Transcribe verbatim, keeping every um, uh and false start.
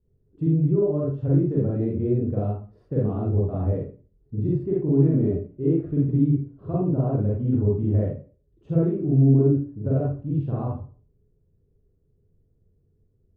چندیوں اور چھڑی سے بنے گیند کا استعمال ہوتا ہے جس کے کونے میں ایک فطری خمدار لکیر ہوتی ہے۔ چھڑی عموماً درخت کی شاخ